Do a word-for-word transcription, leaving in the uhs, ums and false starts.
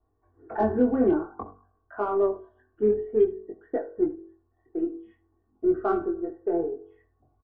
As the winner, Carlos gives his acceptance speech in front of the stage.